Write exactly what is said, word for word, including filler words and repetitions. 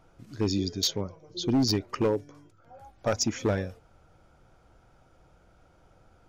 let's use this one. So this is a club party flyer.